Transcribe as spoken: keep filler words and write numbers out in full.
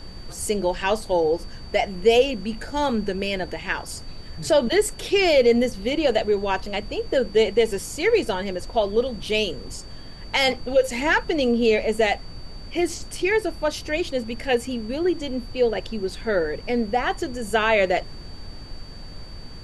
single households that they become the man of the house. So this kid in this video that we're watching, I think the, the, there's a series on him. It's called Little James. And what's happening here is that his tears of frustration is because he really didn't feel like he was heard. And that's a desire that